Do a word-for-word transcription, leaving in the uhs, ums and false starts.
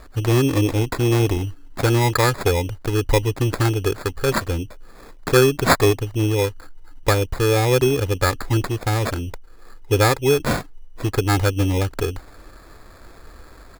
Again in eighteen eighty, General Garfield, the Republican candidate for president, carried the state of New York by a plurality of about twenty thousand, without which he could not have been elected.